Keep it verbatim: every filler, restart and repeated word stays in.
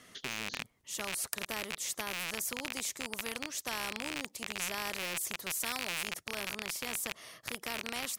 Já o secretário de Estado da Saúde diz que o Governo está a monitorizar a situação. Ouvido pela Renascença, Ricardo Mestre